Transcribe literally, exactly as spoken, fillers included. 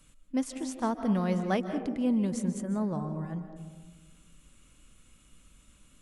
Mistress thought the noise likely to be a nuisance in the long run.